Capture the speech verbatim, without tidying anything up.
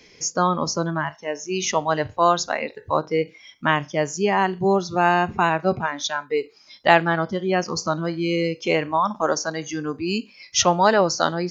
استان، استان مرکزی، شمال فارس و ارتفاعات مرکزی البرز و فردا پنجشنبه در مناطقی از استانهای کرمان، خراسان جنوبی، شمال استانهای